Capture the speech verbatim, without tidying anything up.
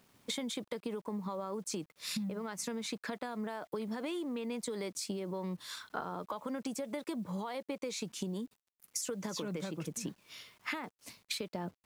রিলেশনশিপটা কিরকম হওয়া উচিত এবং আশ্রমের শিক্ষাটা আমরা ওইভাবেই মেনে চলেছি এবং কখনো টিচারদেরকে ভয় পেতে শিখিনি, শ্রদ্ধা করতে শিখেছি। হ্যাঁ, সেটা